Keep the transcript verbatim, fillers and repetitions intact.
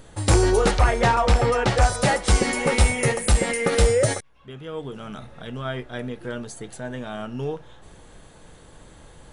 Baby, how going on now? I know I, I make real mistakes and I think I know